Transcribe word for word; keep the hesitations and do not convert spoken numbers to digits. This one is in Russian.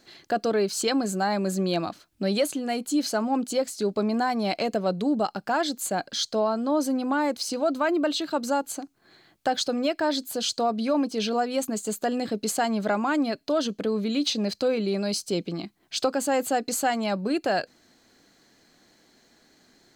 которые все мы знаем из мемов. Но если найти в самом тексте упоминание этого дуба, окажется, что оно занимает всего два небольших абзаца. Так что мне кажется, что объем и тяжеловесность остальных описаний в романе тоже преувеличены в той или иной степени. Что касается описания быта,